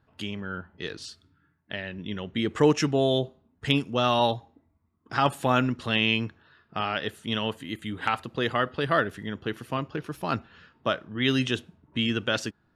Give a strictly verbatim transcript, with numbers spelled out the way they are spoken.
gamer is. And, you know, be approachable, paint well, have fun playing. Uh, if, you know, if, if you have to play hard, play hard. If you're going to play for fun, play for fun. But really just be the best